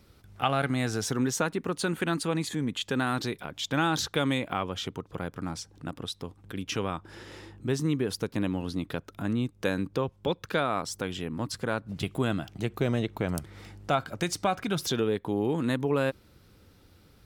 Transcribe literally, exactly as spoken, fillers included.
Alarm je ze sedmdesát procent financovaný svými čtenáři a čtenářkami a vaše podpora je pro nás naprosto klíčová. Bez ní by ostatně nemohl vznikat ani tento podcast, takže moc krát děkujeme. Děkujeme, děkujeme. Tak a teď zpátky do středověku, nebole